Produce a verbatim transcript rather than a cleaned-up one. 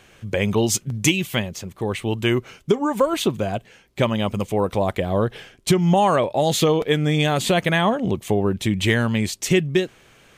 Bengals defense. And, of course, we'll do the reverse of that coming up in the four o'clock hour tomorrow. Also in the uh, second hour, look forward to Jeremy's tidbit